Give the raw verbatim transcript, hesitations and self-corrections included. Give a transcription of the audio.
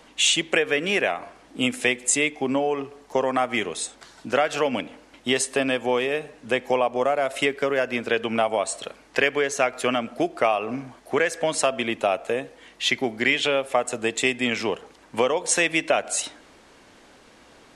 și prevenirea infecției cu noul coronavirus. Dragi români, este nevoie de colaborarea fiecăruia dintre dumneavoastră. Trebuie să acționăm cu calm, cu responsabilitate și cu grijă față de cei din jur. Vă rog să evitați